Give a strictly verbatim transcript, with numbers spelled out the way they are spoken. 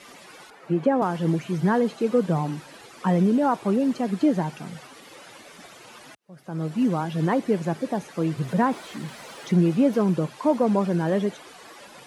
Wiedziała, że musi znaleźć jego dom, ale nie miała pojęcia, gdzie zacząć. Postanowiła, że najpierw zapyta swoich braci, czy nie wiedzą, do kogo może należeć